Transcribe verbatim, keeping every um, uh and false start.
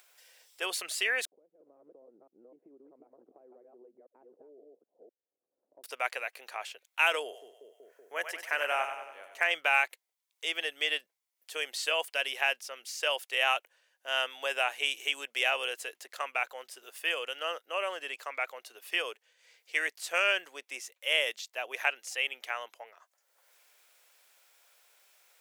There was some serious off the back of that concussion at all. Went to Canada, came back, even admitted to himself that he had some self-doubt um, whether he, he would be able to, to, to come back onto the field. And not, not only did he come back onto the field, he returned with this edge that we hadn't seen in Kaliamponga.